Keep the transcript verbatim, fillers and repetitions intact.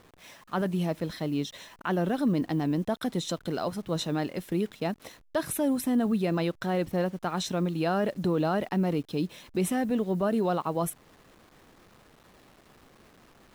عددها في الخليج، على الرغم من أن منطقة الشرق الأوسط وشمال إفريقيا تخسر سنويا ما يقارب ثلاثة عشر مليار دولار أمريكي بسبب الغبار والعواصف